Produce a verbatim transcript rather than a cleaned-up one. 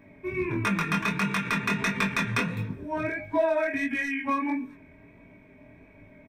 ஒரு கோடி தெய்வமும்